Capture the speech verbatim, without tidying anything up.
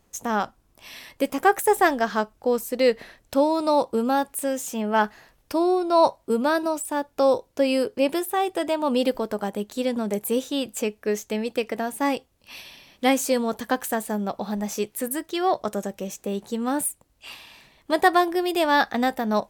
した。で、高草さんが発行する遠野馬通信は遠野馬の里というウェブサイトでも見ることができるので、ぜひチェックしてみてください。来週も高草さんのお話、続きをお届けしていきます。また番組ではあなたの